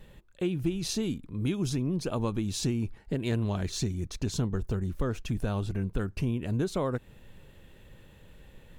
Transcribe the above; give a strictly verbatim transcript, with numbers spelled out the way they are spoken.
A V C, Musings of a V C in N Y C. It's December thirty-first, two thousand thirteen, and this article